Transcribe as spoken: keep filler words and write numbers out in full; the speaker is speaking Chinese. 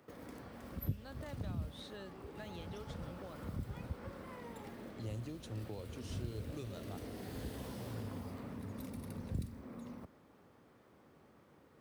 那代表是那研究成果呢？研究成果就是论文嘛。